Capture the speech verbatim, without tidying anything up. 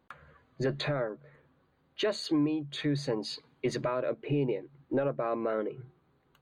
The term "just me two cents" is about opinion, not about money.